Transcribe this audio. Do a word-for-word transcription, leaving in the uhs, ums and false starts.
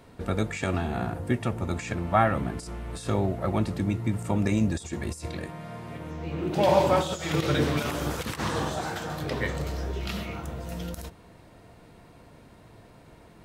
production, uh, virtual production environments. So I wanted to meet people from the industry, basically. Okay.